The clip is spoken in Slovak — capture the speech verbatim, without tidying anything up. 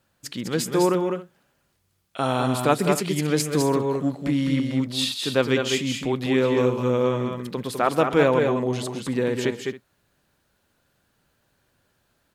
investor, a strategický investor kúpi buď teda väčší podiel v, v tomto startupe, alebo môže skúpiť aj všetko.